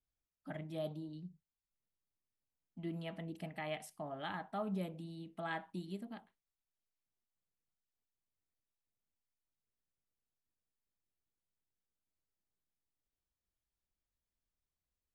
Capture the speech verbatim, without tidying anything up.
Kerja di dunia pendidikan kayak sekolah atau jadi pelatih gitu, Kak?